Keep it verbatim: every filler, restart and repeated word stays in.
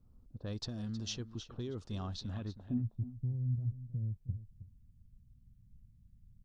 At eight A M the ship was clear of the ice and headed